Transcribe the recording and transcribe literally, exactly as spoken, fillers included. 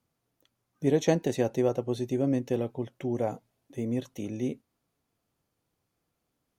Di recente si è attivata positivamente la coltura dei mirtilli